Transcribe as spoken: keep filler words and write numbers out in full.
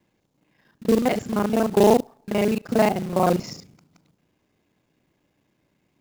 Dumex Mamil Gold, Marie Claire and Royce